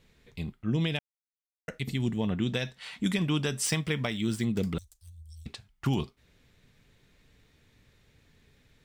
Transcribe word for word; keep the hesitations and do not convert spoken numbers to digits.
in Lumina. If you would want to do that, you can do that simply by using the blend tool.